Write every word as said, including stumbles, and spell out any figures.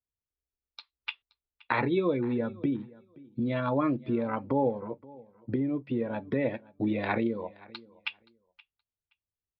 aryo i wi abic nyawang pyeraboro bino pyera dek wiye aryo.